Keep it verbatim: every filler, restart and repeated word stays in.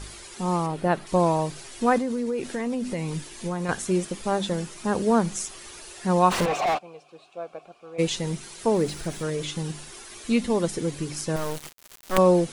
Ah, that ball. Why did we wait for anything? Why not seize the pleasure at once? How often is happiness destroyed by preparation, foolish preparation? You told us it would be so. Oh,